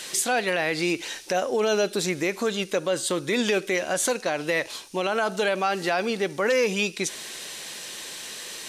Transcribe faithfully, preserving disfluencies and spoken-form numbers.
इस तरह जड़ा है जी तो उन्होंने तुसी देखो जी तो बस सो दिल के उत्ते असर करता है। मौलाना अब्दुल रहमान जामी दे बड़े ही किस